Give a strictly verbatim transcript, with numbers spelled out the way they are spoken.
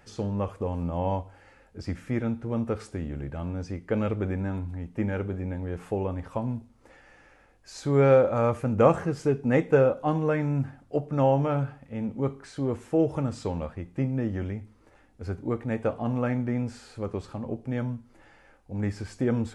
Sondag daarna is die vyf-en-twintigste Julie, dan is die kinderbediening, die tienerbediening weer vol aan die gang. So, uh, vandag is dit net 'n aanlyn opname en ook so volgende Sondag, die tiende Julie, is dit ook net 'n aanlyn diens wat ons gaan opneem om die systeem